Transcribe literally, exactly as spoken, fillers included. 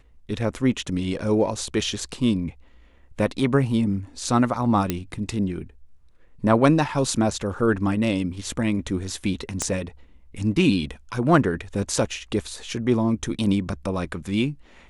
It hath reached me, O auspicious king, that Ibrahim, son of al-Mahdi, continued, Now when the housemaster heard my name, he sprang to his feet and said, Indeed, I wondered that such gifts should belong to any but the like of thee,